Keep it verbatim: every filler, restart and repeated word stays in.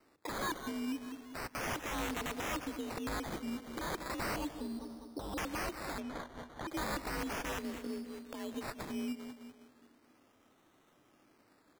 By